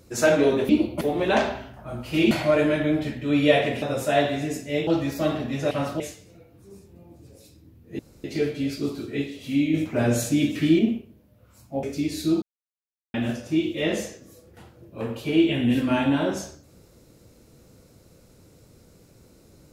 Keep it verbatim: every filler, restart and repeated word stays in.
This will be the formula. Okay, what am I going to do here? I can the other side. This is A. Put this one to this transport. H of G is equal to H G plus C P of T sub minus T S. Okay, and then minus